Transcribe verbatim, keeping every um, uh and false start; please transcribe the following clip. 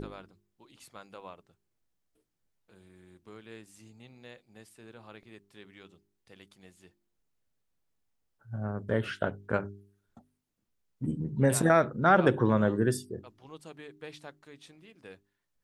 şeyde verdim. Bu X-Men'de vardı. Ee, böyle zihninle nesneleri hareket ettirebiliyordun. Telekinezi. beş dakika. Yani Mesela nerede ya bunu kullanabiliriz ki? ya bunu tabii beş dakika için değil de